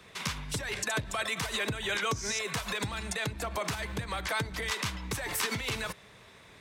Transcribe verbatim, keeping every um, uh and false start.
Shake that body, cause you know you look neat. Have them on them top up like them a concrete. Sexy mean.